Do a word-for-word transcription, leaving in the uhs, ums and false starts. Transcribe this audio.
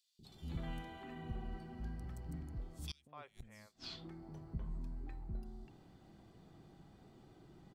Five pants.